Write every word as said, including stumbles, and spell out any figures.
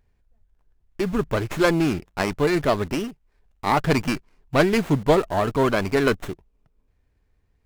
ఇప్పుడు పరీక్షలన్నీ అయిపోయాయి కాబట్టి ఆఖరికి మళ్ళీ ఫుట్బాల్ ఆడుకోవడానికి వెళ్ళొచ్చు.